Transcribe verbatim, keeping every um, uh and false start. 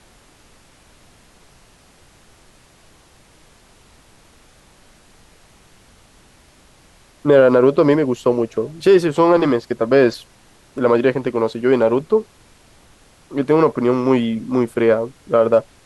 Mira, Naruto a mí me gustó mucho. Sí, sí, son animes que tal vez la mayoría de gente conoce. Yo vi Naruto y tengo una opinión muy, muy fría, la verdad.